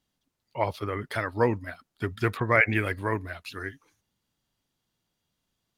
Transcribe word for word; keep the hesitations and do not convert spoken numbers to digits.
off of the kind of roadmap. They're, they're providing you like roadmaps, right?